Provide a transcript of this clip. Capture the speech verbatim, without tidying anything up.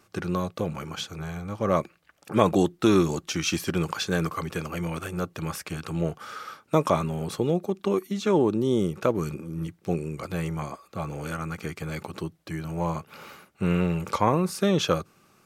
ってるなとは思いましたね。だからまあ GoTo を中止するのかしないのかみたいなのが今話題になってますけれども、なんかあのそのこと以上に多分日本がね今あのやらなきゃいけないことっていうのは、うん感染者